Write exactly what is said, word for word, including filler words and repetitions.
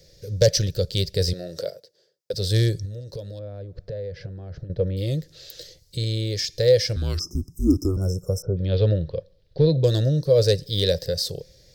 becsülik a kétkezi munkát. Tehát az ő munkamoráljuk teljesen más, mint a miénk, és teljesen másképp értelmezik azt, hogy mi az a munka. Korukban a munka az egy életre szól.